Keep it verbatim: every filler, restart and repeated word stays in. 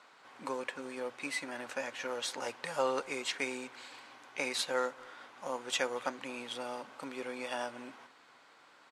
go to your P C manufacturers like Dell, H P, Acer, or whichever company's uh, computer you have, and